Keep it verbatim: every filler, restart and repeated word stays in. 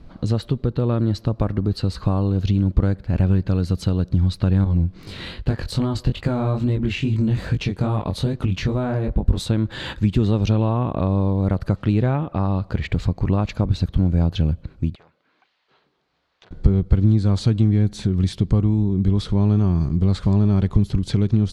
Zastupitelé města Pardubice schválili v říjnu projekt revitalizace letního stadionu. Tak co nás teďka v nejbližších dnech čeká a co je klíčové, je poprosím Víťu Zavřela, Radka Klíra a Krištofa Kudláčka, aby se k tomu vyjádřili. Víťo. První zásadní věc v listopadu bylo schválena, byla schválena rekonstrukce letního